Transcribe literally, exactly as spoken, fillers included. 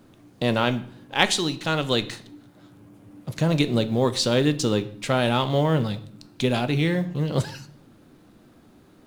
And I'm actually kind of like, I'm kind of getting like more excited to like try it out more and like get out of here, you know?